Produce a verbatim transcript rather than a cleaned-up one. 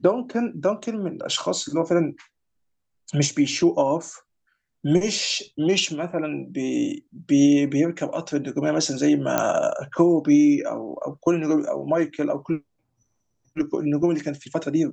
دونكن دونكن من الاشخاص اللي هو فعلا مش بيشو اوف، مش مش مثلا بي بي بيركب قطر النجوميه مثلا زي ما كوبي او او كل النجوم او مايكل او كل النجوم اللي كان في الفتره دي